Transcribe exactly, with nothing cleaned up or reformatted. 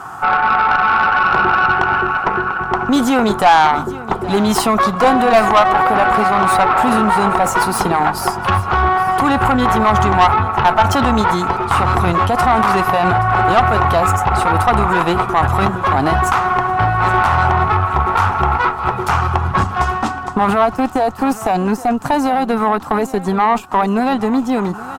Midi au mitard, l'émission qui donne de la voix pour que la prison ne soit plus une zone passée sous silence. Tous les premiers dimanches du mois, à partir de midi, sur Prune quatre-vingt-douze F M et en podcast sur le w w w point prune point net. Bonjour à toutes et à tous, nous sommes très heureux de vous retrouver ce dimanche pour une nouvelle de Midi au Midi.